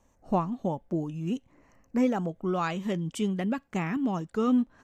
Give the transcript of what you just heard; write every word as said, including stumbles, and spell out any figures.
hoảng hổ bù yu. Đây là một loại hình chuyên đánh bắt cá mòi cơm